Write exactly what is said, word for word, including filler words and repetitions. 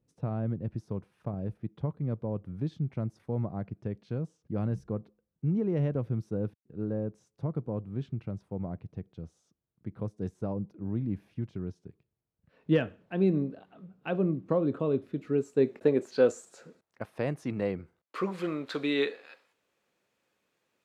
This time in episode five, we're talking about vision transformer architectures. Johannes got nearly ahead of himself. Let's talk about vision transformer architectures because they sound really futuristic. Yeah, I mean, I wouldn't probably call it futuristic. I think it's just a fancy name. Proven to be